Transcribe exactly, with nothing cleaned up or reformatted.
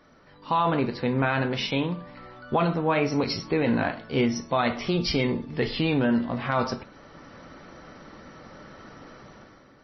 Harmony between man and machine. One of the ways in which it's doing that is by teaching the human on how to